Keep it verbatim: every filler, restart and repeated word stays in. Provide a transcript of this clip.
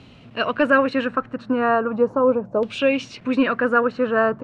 Okazało się, że faktycznie ludzie są, że chcą przyjść. Później okazało się, że